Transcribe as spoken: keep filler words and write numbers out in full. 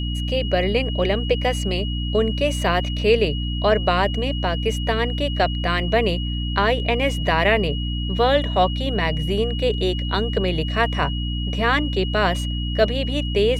के Berlin Olympics में उनके साथ खेले और बाद में पाकिस्तान के कप्तान बने, आई एन एस दारा ने, वर्ल्ड हॉकी मैगज़ीन के एक अंक में लिखा था, ध्यान के पास, कभी भी तेज़